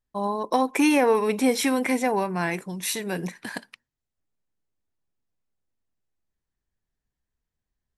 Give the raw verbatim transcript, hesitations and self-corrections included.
哦哦，可以啊，我明天去问看一下我的马来同事们。